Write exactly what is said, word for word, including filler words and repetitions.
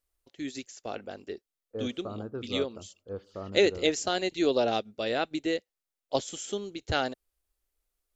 altı yüz X var bende. Duydun mu? Efsanedir Biliyor zaten. musun? Efsanedir Evet, evet. efsane diyorlar abi bayağı. Bir de Asus'un bir tane